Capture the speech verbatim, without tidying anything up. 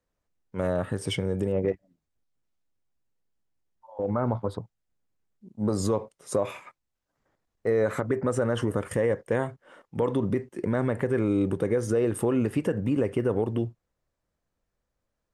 ما احسش ان الدنيا جايه مهما حصل. بالظبط صح. آه، حبيت مثلا اشوي فرخايه بتاع، برضو البيت مهما كانت البوتاجاز زي الفل في تتبيله كده برضو.